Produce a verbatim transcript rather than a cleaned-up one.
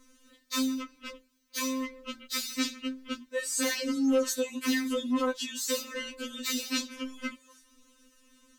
They say the words they care for much, you say they can leave.